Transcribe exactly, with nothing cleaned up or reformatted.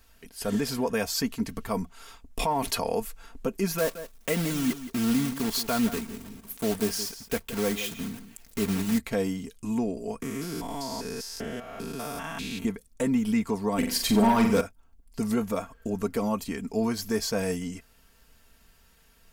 And this is what they are seeking to become part of. But is there any legal standing for this declaration in U K law? Give any legal rights to either the River or the Guardian, or is this a